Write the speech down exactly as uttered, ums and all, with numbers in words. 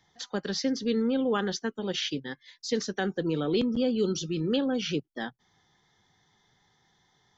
quatre-cents vint mil ho han estat a la Xina, cent setanta mil a l'Índia i uns vint mil a Egipte.